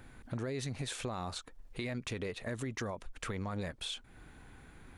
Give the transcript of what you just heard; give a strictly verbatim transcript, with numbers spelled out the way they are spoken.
and raising his flask, he emptied it every drop between my lips.